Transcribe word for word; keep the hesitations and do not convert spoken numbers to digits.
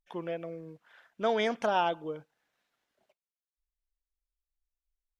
né? Não, não entra água.